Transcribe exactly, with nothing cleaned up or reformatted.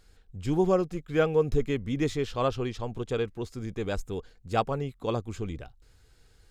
যুবভারতী ক্রীড়াঙ্গন থেকে বিদেশে সরাসরি সম্প্রচারের প্রস্তুতিতে ব্যস্ত জাপানি কলাকুশলীরা